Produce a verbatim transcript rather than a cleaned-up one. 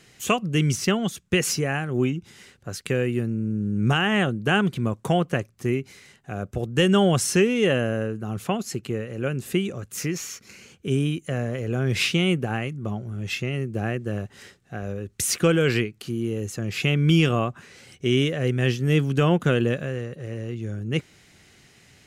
sorte d'émission spéciale, oui, parce qu'il y a une mère, une dame qui m'a contacté euh, pour dénoncer, euh, dans le fond, c'est qu'elle a une fille autiste et euh, elle a un chien d'aide, bon, un chien d'aide euh, euh, psychologique, qui, c'est un chien Mira. Et euh, imaginez-vous donc, il euh, euh, y a un